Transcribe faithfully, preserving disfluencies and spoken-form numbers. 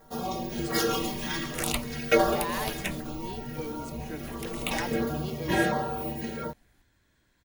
That to me is privilege. That to me is